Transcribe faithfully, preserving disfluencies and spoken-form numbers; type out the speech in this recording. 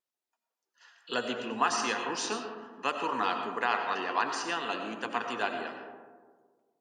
La diplomàcia russa va tornar a cobrar rellevància en la lluita partidària.